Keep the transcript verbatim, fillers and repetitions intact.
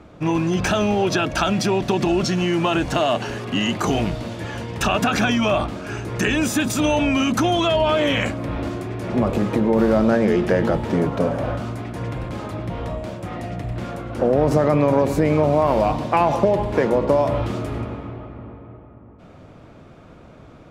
の二冠王者誕生と同時に生まれた遺恨。戦いは伝説の向こう側へ。まあ結局俺が何が言いたいかっていうと、大阪のロスインゴファンはアホってこと。